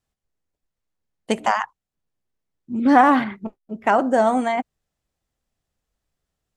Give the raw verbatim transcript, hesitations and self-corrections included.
Tem que estar um caldão, né?